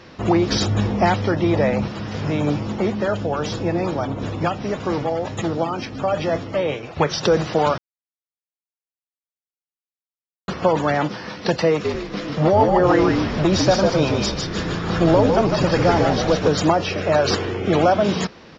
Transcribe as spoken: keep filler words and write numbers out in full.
Weeks after D-Day, the eighth Air Force in England got the approval to launch Project A, which stood for program to take war-weary B seventeens, load them to the gunners with as much as eleven